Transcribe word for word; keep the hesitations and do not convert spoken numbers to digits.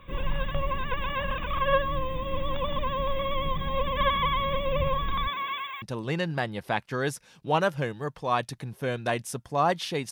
To linen manufacturers, one of whom replied to confirm they'd supplied sheets